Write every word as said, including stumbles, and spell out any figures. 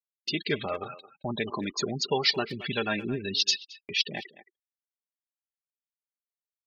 Thielke war und den Kommissionsvorschlag in vielerlei Hinsicht bestärkt.